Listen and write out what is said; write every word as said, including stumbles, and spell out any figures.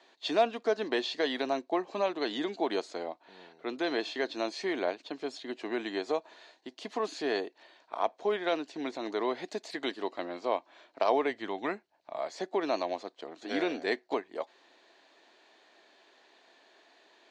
지난주까지 메시가 칠십일 골, 호날두가 칠십 골이었어요. 음. 그런데 메시가 지난 수요일날 챔피언스리그 조별리그에서 이 키프로스의 아포일이라는 팀을 상대로 해트트릭을 기록하면서 라울의 기록을 어, 세 골이나 넘어섰죠. 그래서 네. 칠십사 골. 역.